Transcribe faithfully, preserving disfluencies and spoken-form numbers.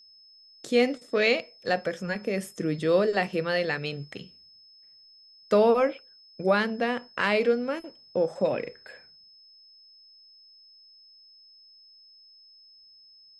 ¿Quién fue la persona que destruyó la gema de la mente? ¿Thor, Wanda, Iron Man o Hulk?